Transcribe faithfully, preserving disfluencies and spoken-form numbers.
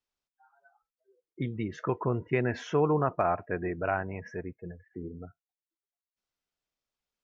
Il disco contiene solo una parte dei brani inseriti nel film.